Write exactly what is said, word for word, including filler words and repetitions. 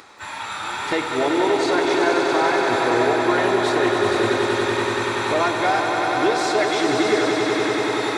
Take one little section at a time and put all brand new staples in it. But I've got this section here